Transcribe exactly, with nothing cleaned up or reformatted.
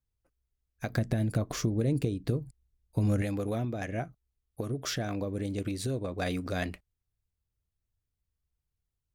akatandika kushuubura enkaito omu rurembo rw'Ambarara orurikushangwa Burengero-izooba bwa Uganda.